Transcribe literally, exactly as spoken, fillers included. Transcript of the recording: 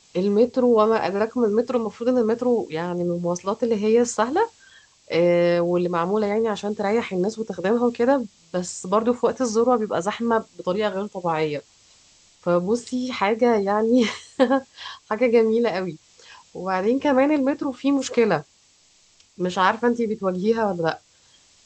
المترو وما أدراك ما المترو. المفروض إن المترو يعني من المواصلات اللي هي السهلة، آه، واللي معمولة يعني عشان تريح الناس وتخدمها وكده. بس برضو في وقت الذروة بيبقى زحمة بطريقة غير طبيعية. فبصي حاجة يعني حاجة جميلة قوي. وبعدين كمان المترو فيه مشكلة، مش عارفة انتي بتواجهيها ولا لأ.